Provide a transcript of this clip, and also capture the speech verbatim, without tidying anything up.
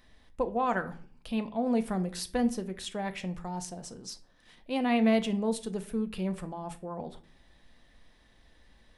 But water came only from expensive extraction processes, and I imagine most of the food came from off-world.